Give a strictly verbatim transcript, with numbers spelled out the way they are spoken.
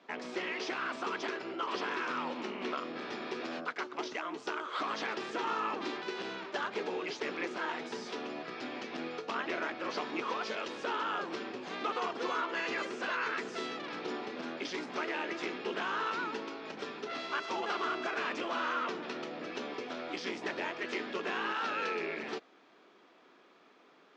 Сейчас очень нужен, а как вождям захочется, так и будешь ты плясать. Помирать, дружок, не хочется, но тут главное не сдать. И жизнь твоя летит туда, откуда мамка родила. И жизнь опять летит туда.